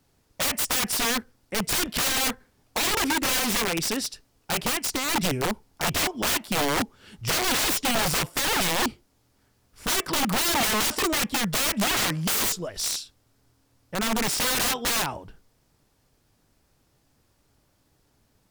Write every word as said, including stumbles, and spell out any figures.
Ed Stetzer, and Ted Keller, all of you guys are racist. I can't stand you. I don't like you. Joel Osteen is a phony. Frankly, Graham, you're nothing like your dad. You are useless. And I'm going to say it out loud.